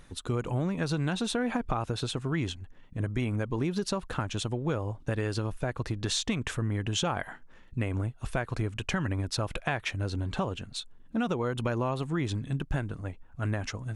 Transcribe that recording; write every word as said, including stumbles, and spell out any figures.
holds good only as a necessary hypothesis of reason in a being that believes itself conscious of a will, that is, of a faculty distinct from mere desire, namely, a faculty of determining itself to action as an intelligence, in other words, by laws of reason independently, unnatural